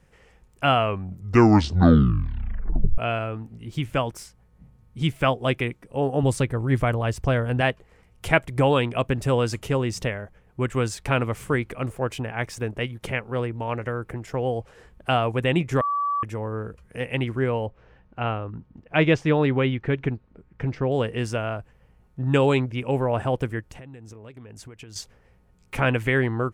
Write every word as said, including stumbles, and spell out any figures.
Um, there was no. Um, he felt, he felt like a almost like a revitalized player, and that kept going up until his Achilles tear, which was kind of a freak, unfortunate accident that you can't really monitor or control uh, with any drug or any real. Um, I guess the only way you could con- control it is uh, knowing the overall health of your tendons and ligaments, which is kind of very murky